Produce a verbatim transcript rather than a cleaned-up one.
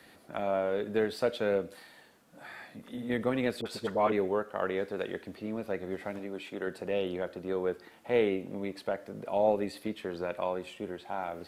Uh, there's such a, you're going against such a body of work already out there that you're competing with. Like if you're trying to do a shooter today, you have to deal with, hey, we expect all these features that all these shooters have.